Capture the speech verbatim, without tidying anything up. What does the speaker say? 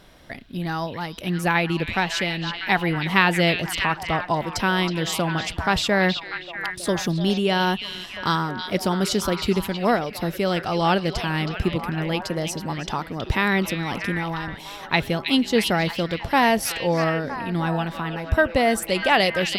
You know, like anxiety, depression, everyone has it. It's talked about all the time. There's so much pressure, social media. Um, it's almost just like two different worlds. So I feel like a lot of the time people can relate to this is when we're talking to our parents and we're like, you know, I'm, I feel anxious or I feel depressed or, you know, I want to find my purpose. They get it. They're